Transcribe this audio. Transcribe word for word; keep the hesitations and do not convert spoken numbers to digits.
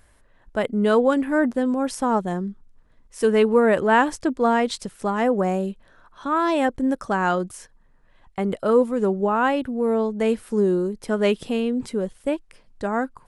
But no one heard them or saw them, so they were at last obliged to fly away, high up in the clouds, and over the wide world they flew till they came to a thick, dark